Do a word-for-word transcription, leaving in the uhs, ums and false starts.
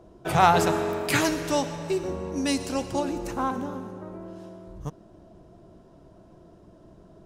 Casa, canto in metropolitana.